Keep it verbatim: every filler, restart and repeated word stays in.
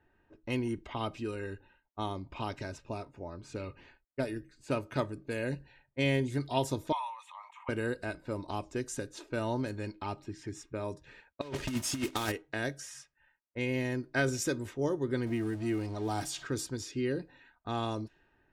any popular um, podcast platform. So got yourself covered there. And you can also follow us on Twitter at Film Optix. That's film, and then Optix is spelled O P T I X. And as I said before, we're going to be reviewing A Last Christmas here. Um,